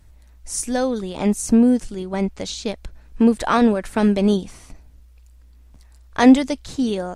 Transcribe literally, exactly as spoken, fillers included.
Slowly and smoothly went the ship, Moved onward from beneath. Under the keel